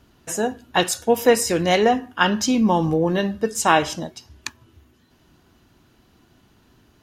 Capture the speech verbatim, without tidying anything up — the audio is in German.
als professionelle Anti-Mormonen bezeichnet.